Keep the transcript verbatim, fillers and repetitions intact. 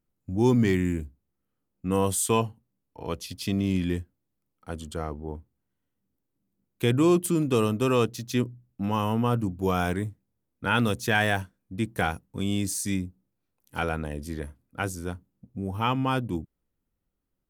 mgbe o meriri n'ọsọ ọchịchị niile. Ajụjụ abụọ. Kedu otu ndọrọndọrọ ọchịchị Muhammadu Buhari na-anọchi anya dịka onye isi ala Naịjirịa? Azịza: Muhammadu